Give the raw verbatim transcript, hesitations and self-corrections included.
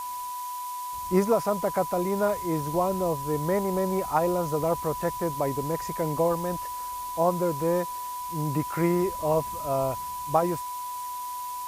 Isla Santa Catalina is one of the many, many islands that are protected by the Mexican government under the decree of uh, Biospheric